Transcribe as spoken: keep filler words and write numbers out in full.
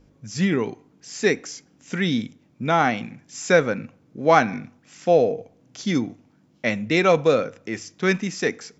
zero six three nine seven one four Q and date of birth is twenty six